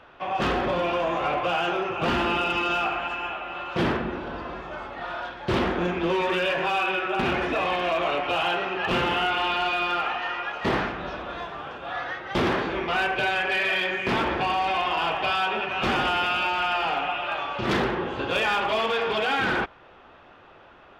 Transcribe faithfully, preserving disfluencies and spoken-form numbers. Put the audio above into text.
صدای ارباب بلند